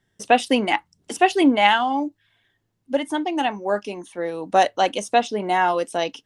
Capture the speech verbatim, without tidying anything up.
especially now, especially now, but it's something that I'm working through. But like, especially now, it's like,